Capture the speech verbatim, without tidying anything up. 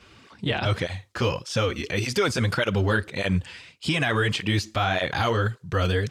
Yeah. Okay, cool. So he's doing some incredible work. And he and I were introduced by our brother